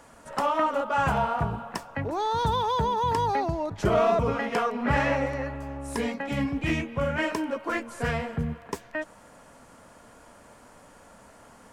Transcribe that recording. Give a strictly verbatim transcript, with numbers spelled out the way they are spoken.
It's all about, oh, trouble, young man, sinking deeper in the quicksand.